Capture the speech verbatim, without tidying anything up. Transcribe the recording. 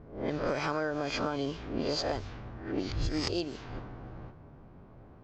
Remember however much money we just spent. three eighty.